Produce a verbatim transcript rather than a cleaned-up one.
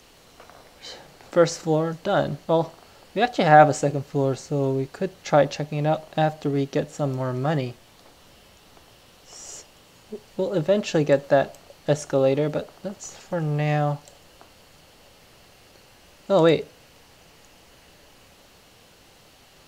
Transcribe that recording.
First floor done. Well, we actually have a second floor, so we could try checking it out after we get some more money. We'll eventually get that escalator, but that's for now. Oh wait.